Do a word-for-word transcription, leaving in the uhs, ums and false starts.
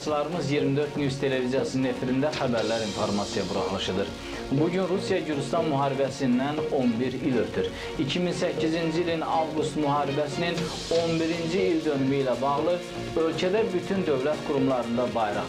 yirmi dörd News televiziyasının efirində xəbərlər informasiya buraxılışıdır. Bugün Rusiya-Gürcüstan müharibəsindən on bir il ötür. iki min səkkizinci ilin avqust müharibəsinin on birinci il dönümü ilə bağlı ölkədə bütün dövlət qurumlarında bayraq